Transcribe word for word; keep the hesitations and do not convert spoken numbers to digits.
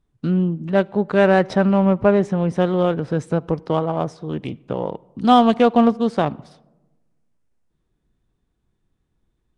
Mm, La cucaracha no me parece muy saludable, o sea, está por toda la basura y todo. No, me quedo con los gusanos.